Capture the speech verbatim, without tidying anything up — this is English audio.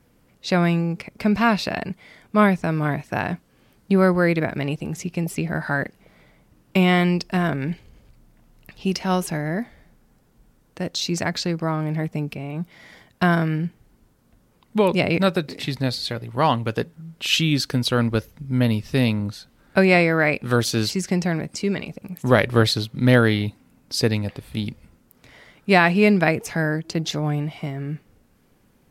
showing c- compassion. Martha, Martha, you are worried about many things. He can see her heart. And um, he tells her that she's actually wrong in her thinking. Um, well, yeah, not that she's necessarily wrong, but that she's concerned with many things. Oh, yeah, you're right. Versus... she's concerned with too many things. Right, versus Mary sitting at the feet. Yeah, he invites her to join him